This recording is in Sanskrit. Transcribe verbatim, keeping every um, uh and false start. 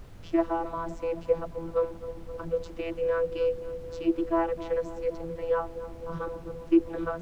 ह्यः मासेभ्यः पूर्वम् अनुचिते दिनाङ्के चीटिकारक्षणस्य चिन्तया अहं विघ्नः